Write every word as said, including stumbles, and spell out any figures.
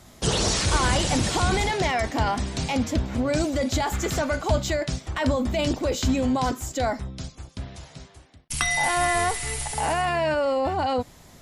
I am Common America, and to prove the justice of our culture, I will vanquish you, monster! Uh, oh, oh.